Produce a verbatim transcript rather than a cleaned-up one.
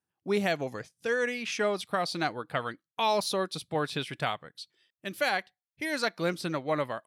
We have over thirty shows across the network covering all sorts of sports history topics. In fact, here's a glimpse into one of our